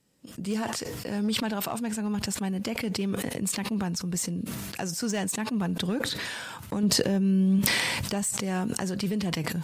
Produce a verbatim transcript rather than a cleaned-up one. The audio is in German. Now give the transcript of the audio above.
Die hat äh, mich mal darauf aufmerksam gemacht, dass meine Decke dem äh, ins Nackenband so ein bisschen, also zu sehr ins Nackenband drückt und ähm, dass der, also die Winterdecke,